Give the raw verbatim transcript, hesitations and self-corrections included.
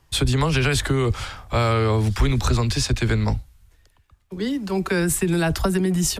Ce dimanche, déjà, est-ce que euh, vous pouvez nous présenter cet événement ? Oui, donc euh, c'est la troisième édition